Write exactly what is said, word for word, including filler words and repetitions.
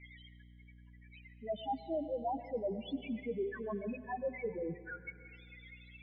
La chanson relate sur la difficulté de tourner avec le Delta.